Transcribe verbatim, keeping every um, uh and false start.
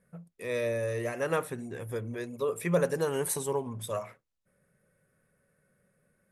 آه، يعني انا في في من ض- في بلدين انا نفسي ازورهم بصراحه.